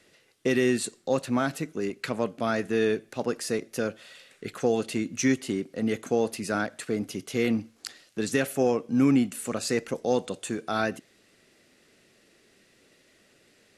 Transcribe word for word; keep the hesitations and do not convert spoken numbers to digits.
it is automatically covered by the Public Sector Equality Duty in the Equalities Act twenty ten. There is therefore no need for a separate order to add